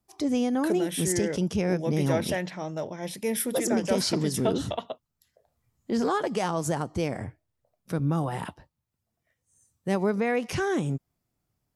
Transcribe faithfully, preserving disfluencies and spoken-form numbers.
After the 可 Anoni 能 was 是 taking care of 我比较 Naomi, 擅长的，我还是跟数据 wasn't 打交 because she 道比 was 较 rude. 好。There's a lot of gals out there from Moab that were very kind